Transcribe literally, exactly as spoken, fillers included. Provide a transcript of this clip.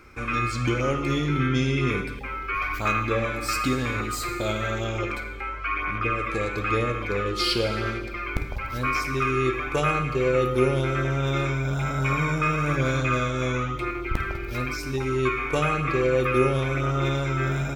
It's burning meat, and the skin is hard. Better to get the shot and sleep on the ground, and sleep on the ground.